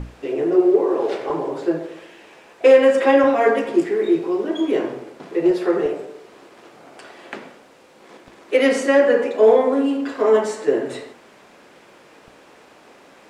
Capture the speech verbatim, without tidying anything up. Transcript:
thing in the world, almost. And, and it's kind of hard to keep your equilibrium. It is for me. It is said that the only constant